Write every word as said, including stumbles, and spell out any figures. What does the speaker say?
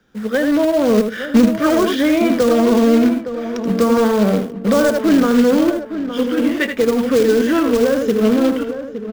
vraiment euh, nous plonger dans, dans, dans la peau de maman, surtout du fait qu'elle emploie le jeu, voilà, c'est vraiment tout.